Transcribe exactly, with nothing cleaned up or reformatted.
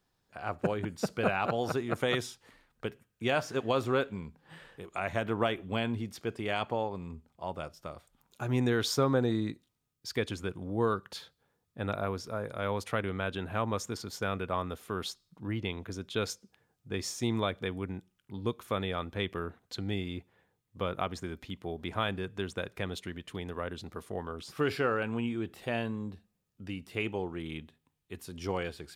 a boy who'd spit apples at your face. But yes, it was written. It, I had to write when he'd spit the apple and all that stuff. I mean, there are so many sketches that worked, and I was I, I always try to imagine how must this have sounded on the first reading, because it just, they seem like they wouldn't look funny on paper to me, but obviously the people behind it, there's that chemistry between the writers and performers. For sure, and when you attend the table read, it's a joyous experience.